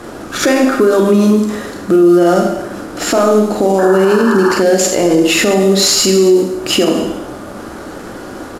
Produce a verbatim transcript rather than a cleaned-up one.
Frank Wilmin, Brewer, Fang Kuo-wei Nicholas, and Chong Siew-keong.